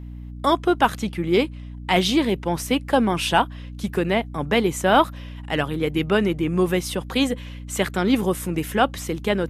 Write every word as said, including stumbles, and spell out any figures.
Un peu particulier, agir et penser comme un chat qui connaît un bel essor. Alors il y a des bonnes et des mauvaises surprises. Certains livres font des flops, c'est le cas notamment